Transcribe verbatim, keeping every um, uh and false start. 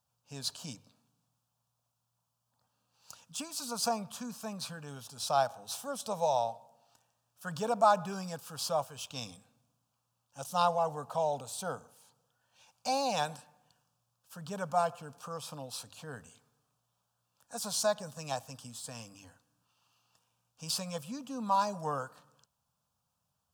his keep. Jesus is saying two things here to his disciples. First of all, forget about doing it for selfish gain. That's not why we're called to serve. And forget about your personal security. That's the second thing I think he's saying here. He's saying, if you do my work